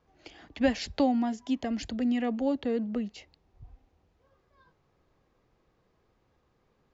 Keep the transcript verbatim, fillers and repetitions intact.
у тебя что мозги там чтобы не работают быть